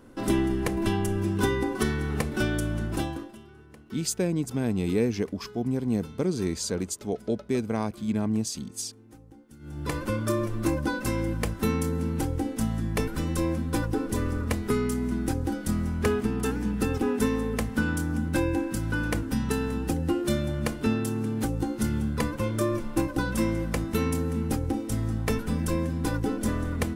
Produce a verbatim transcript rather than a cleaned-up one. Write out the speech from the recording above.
Jisté nicméně je, že už poměrně brzy se lidstvo opět vrátí na Měsíc.